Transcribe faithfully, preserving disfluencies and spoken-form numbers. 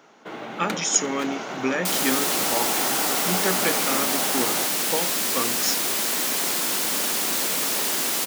Adicione Black Yankee Rock interpretado por Pop Punks.